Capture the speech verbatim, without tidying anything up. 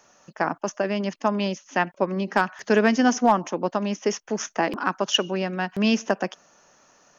Postawienie w to miejsce pomnika, który będzie nas łączył, bo to miejsce jest puste, a potrzebujemy miejsca takiego